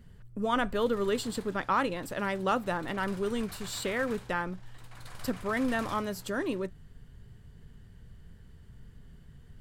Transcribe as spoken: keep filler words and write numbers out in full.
want to build a relationship with my audience, and I love them, and I'm willing to share with them to bring them on this journey with